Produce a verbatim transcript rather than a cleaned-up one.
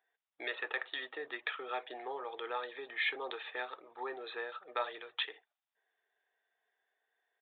Mais cette activité décrut rapidement lors de l'arrivée du chemin de fer Buenos Aires-Bariloche.